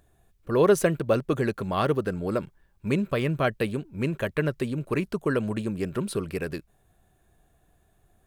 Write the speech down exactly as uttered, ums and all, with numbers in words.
Florissant பல்புகளுக்கு மாறுவதன் மூலம் மின் பயன்பாட்டையும் மின் கட்டணத்தையும் குறைத்துக் கொள்ள முடியும் என்றும் சொல்கிறது.